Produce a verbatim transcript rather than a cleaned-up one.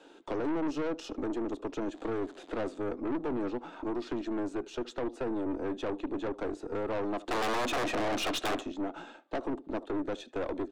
Kolejną rzecz, będziemy rozpoczynać projekt tras w Lubomierzu. Ruszyliśmy z przekształceniem działki, bo działka jest rolna. W tym momencie musimy ją przekształcić na taką, na której da się te obiekty